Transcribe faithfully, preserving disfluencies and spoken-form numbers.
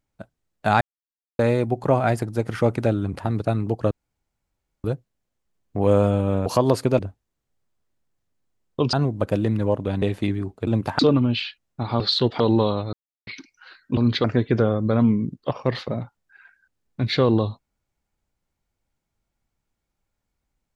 عايز ايه بكره؟ عايزك تذاكر شويه كده الامتحان بتاعنا بكره ده، و- وخلص كده ده خلص. الامتحان، وبكلمني برضه يعني ايه فيه وكده الامتحان. انا ماشي هحاول الصبح والله. ان شاء الله كده كده بنام متأخر فان شاء الله.